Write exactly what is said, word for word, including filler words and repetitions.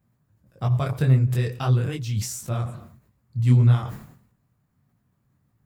appartenente al regista di una